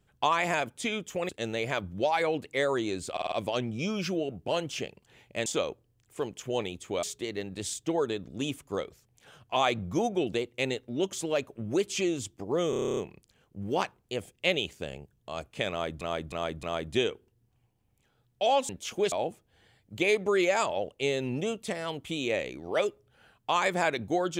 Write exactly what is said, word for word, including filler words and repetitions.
I have two twenty, and they have wild areas of unusual bunching, and so from twenty twelve, and distorted leaf growth. I Googled it, and it looks like witch's broom. What, if anything, uh, can I, I, I, I do? Also, twelve, Gabrielle in Newtown, P A, wrote, I've had a gorgeous